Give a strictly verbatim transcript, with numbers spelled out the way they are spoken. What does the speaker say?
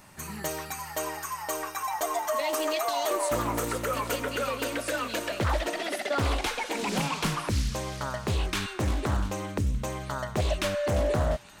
Guys, ini tolong sedikit dijadiin sini guys.